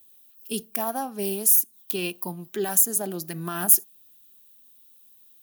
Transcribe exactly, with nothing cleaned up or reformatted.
Y cada vez que complaces a los demás,